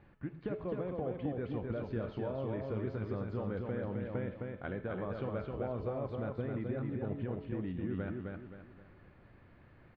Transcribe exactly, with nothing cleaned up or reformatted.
Plus de quatre-vingts pompiers étaient sur place hier soir. Les services incendies ont mis fin, ont mis fin à l'intervention vers trois heures ce matin. Les derniers pompiers ont quitté les lieux vers